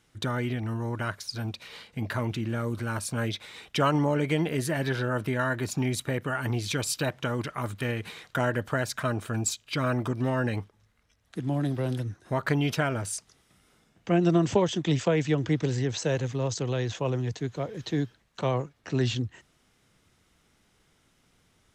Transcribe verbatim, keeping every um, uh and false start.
died in a road accident in County Louth last night. John Mulligan is editor of the Argus newspaper and he's just stepped out of the Garda press conference. John, good morning. Good morning, Brendan. What can you tell us? Brendan, unfortunately, five young people, as you've said, have lost their lives following a two-car, a two-car collision